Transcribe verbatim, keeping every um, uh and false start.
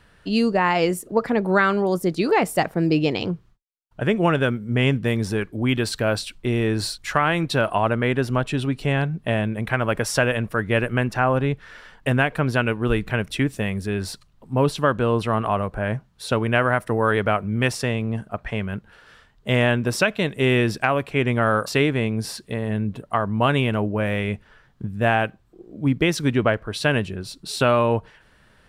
you guys, what kind of ground rules did you guys set from the beginning? I think one of the main things that we discussed is trying to automate as much as we can and, and kind of like a set it and forget it mentality. And that comes down to really kind of two things is most of our bills are on auto pay. So we never have to worry about missing a payment. And the second is allocating our savings and our money in a way that we basically do by percentages. So